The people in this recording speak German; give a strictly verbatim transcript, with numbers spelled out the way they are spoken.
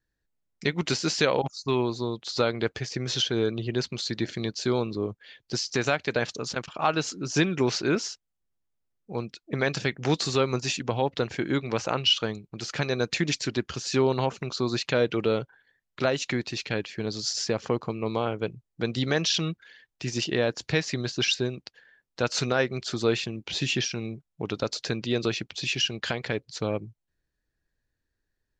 Ja gut, das ist ja auch so sozusagen der pessimistische Nihilismus, die Definition so. Das, der sagt ja, dass einfach alles sinnlos ist und im Endeffekt, wozu soll man sich überhaupt dann für irgendwas anstrengen? Und das kann ja natürlich zu Depressionen, Hoffnungslosigkeit oder Gleichgültigkeit führen. Also es ist ja vollkommen normal, wenn, wenn die Menschen, die sich eher als pessimistisch sind, dazu neigen, zu solchen psychischen oder dazu tendieren, solche psychischen Krankheiten zu haben.